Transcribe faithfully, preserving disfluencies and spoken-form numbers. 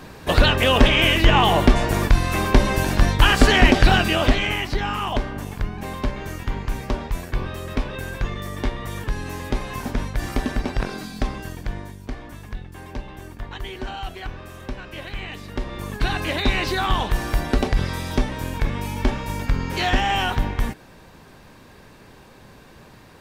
Clap your hands, y'all. I said clap your hands, y'all. I need love, y'all. Clap your hands. Clap your hands, y'all. Yeah.